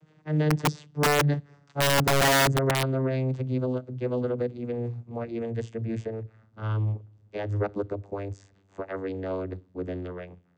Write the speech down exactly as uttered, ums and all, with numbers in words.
and then to spread uh, the lines around the ring to give a, give a little bit even more even distribution, um, adds replica points for every node within the ring.